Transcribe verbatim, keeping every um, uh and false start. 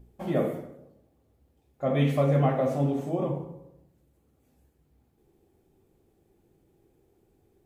Aqui, ó. Acabei de fazer a marcação do furo.